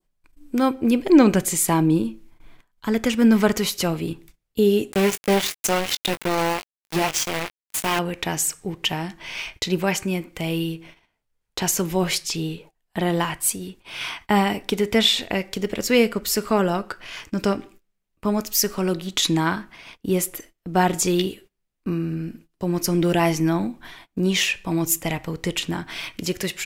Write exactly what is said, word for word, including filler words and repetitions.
no nie będą tacy sami, ale też będą wartościowi. I to jest też coś, czego ja się cały czas uczę, czyli właśnie tej czasowości relacji. Kiedy też, kiedy pracuję jako psycholog, no to pomoc psychologiczna jest bardziej mm, pomocą doraźną niż pomoc terapeutyczna, gdzie ktoś